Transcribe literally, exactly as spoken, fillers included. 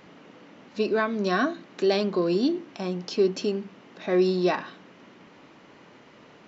Vikram Nair Glen Goei and Quentin Pereira